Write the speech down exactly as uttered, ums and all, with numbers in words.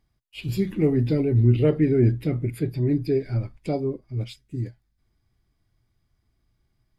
Su ciclo vital es muy rápido y está perfectamente adaptado a la sequía.